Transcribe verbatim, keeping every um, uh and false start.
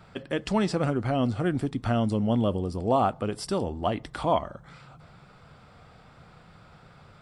At, at twenty-seven hundred pounds, one hundred fifty pounds on one level is a lot, but it's still a light car.